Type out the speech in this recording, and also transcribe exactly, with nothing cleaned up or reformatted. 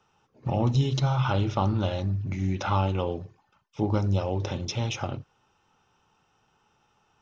我依家喺粉嶺裕泰路，附近有停車場